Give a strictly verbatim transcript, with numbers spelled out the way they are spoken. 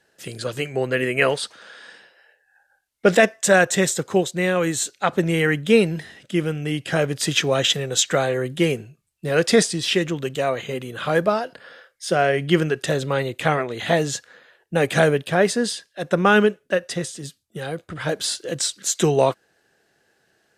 things, I think, more than anything else. But that uh, test, of course, now is up in the air again, given the COVID situation in Australia again. Now, the test is scheduled to go ahead in Hobart. So given that Tasmania currently has no COVID cases, at the moment, that test is, you know, perhaps it's still like